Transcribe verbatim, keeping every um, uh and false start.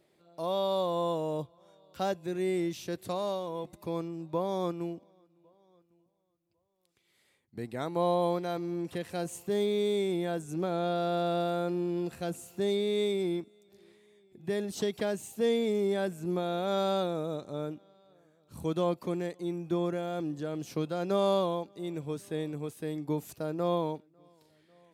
آه قدری شتاب کن بانو. بگمانم که خسته ای از من، خسته ای دل شکسته ای از من. خدا کنه این دورم جمع شدنا، این حسین حسین گفتنا